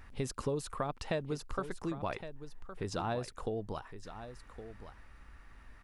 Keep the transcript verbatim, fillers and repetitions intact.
His close-cropped head was perfectly white, his eyes coal black.